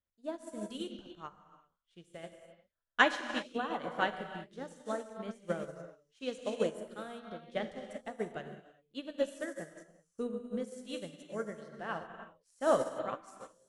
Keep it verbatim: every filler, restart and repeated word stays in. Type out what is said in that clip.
"Yes, indeed, Papa," she said. "I should be glad if I could be just like Miss Rose. She is always kind and gentle to everybody, even the servants, whom Miss Stevens orders about so crossly."